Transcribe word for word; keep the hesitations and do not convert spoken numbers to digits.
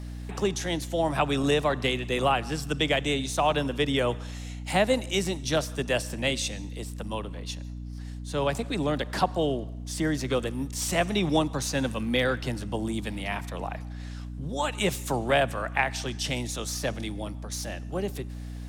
transform how we live our day-to-day lives. This is the big idea. You saw it in the video. Heaven isn't just the destination, it's the motivation. So I think we learned a couple series ago that seventy-one percent of Americans believe in the afterlife. What if forever actually changed those seventy-one percent? What if it